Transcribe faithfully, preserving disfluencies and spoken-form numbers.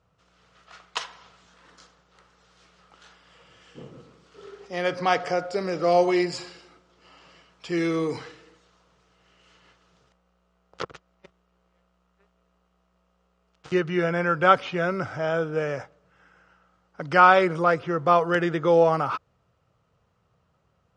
And it's my custom, as always, to give you an introduction as a, a guide like you're about ready to go on a